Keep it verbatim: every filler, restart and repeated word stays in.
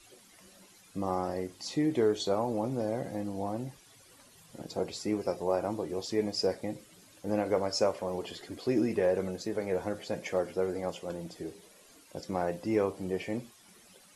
my two Duracell, one there and one, it's hard to see without the light on, but you'll see it in a second. And then I've got my cell phone, which is completely dead. I'm going to see if I can get one hundred percent charge with everything else running too. That's my ideal condition.